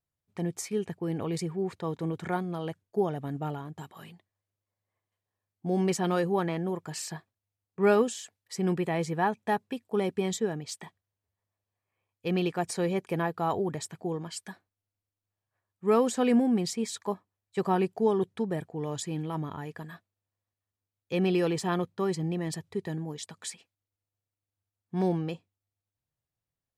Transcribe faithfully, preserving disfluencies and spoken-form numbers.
näyttänyt siltä kuin olisi huuhtoutunut rannalle kuolevan valaan tavoin. Mummi sanoi huoneen nurkassa, Rose, sinun pitäisi välttää pikkuleipien syömistä. Emily katsoi hetken aikaa uudesta kulmasta. Rose oli mummin sisko, joka oli kuollut tuberkuloosiin lama-aikana. Emily oli saanut toisen nimensä tytön muistoksi. Mummi.